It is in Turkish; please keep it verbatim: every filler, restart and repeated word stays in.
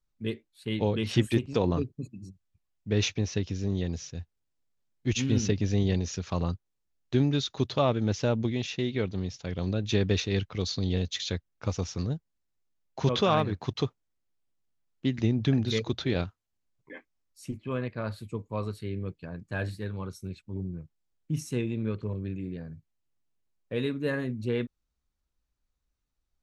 Ve şey O hibritte olan beş yüz sekiz, beş yüz sekiz. beş bin sekizin yenisi. Hmm. üç bin sekizin yenisi falan. Dümdüz kutu abi. Mesela bugün şeyi gördüm Instagram'da. C beş Aircross'un yeni çıkacak kasasını. Kutu Çok abi aynen. kutu. Bildiğin dümdüz Bence kutu ya. Citroen'e karşı çok fazla şeyim yok yani. Tercihlerim arasında hiç bulunmuyor. Hiç sevdiğim bir otomobil değil yani. Hele bir de yani C